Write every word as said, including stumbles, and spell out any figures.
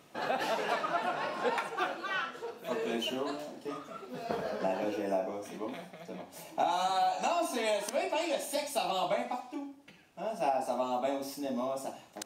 Chaud, ok. La loge est là-bas, c'est bon? C'est bon. Euh, non, c'est vrai, pareil, le sexe, ça vend bien partout. Hein? Ça, ça vend bien au cinéma, ça...